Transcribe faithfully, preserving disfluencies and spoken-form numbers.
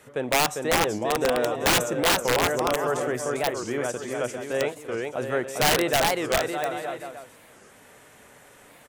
in Boston, and Boston, uh, Boston Marathon was my first race we got to do. It was such a special thing. I was very excited. I was excited.